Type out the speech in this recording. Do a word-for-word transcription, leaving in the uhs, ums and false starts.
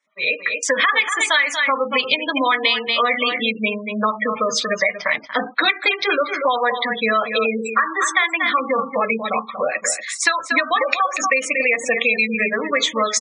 So have exercise probably in the morning, early evening, not too close to the bedtime. A good thing to look forward to here is understanding how your body clock works. So your body clock is basically a circadian rhythm which works